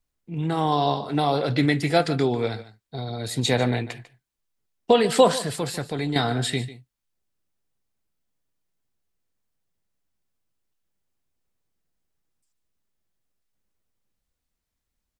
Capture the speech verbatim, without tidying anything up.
No, no, ho dimenticato dove, eh, sinceramente. Poli- forse, forse a Polignano, sì.